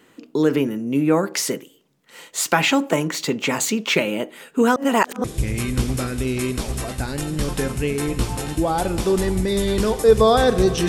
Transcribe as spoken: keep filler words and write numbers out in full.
living in New York City. Special thanks to Jesse Chayet, who helped it out. Che non baleno, guadagno terreno, non guardo nemmeno e voglio